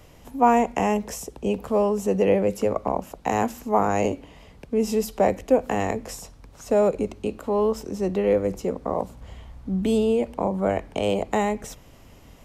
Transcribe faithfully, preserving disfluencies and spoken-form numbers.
yx equals the derivative of fy with respect to x, so it equals the derivative of b over ax